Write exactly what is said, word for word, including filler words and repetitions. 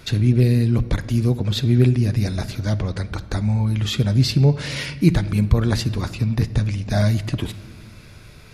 Se viven los partidos como se vive el día a día en la ciudad, por lo tanto estamos ilusionadísimos y también por la situación de estabilidad institucional.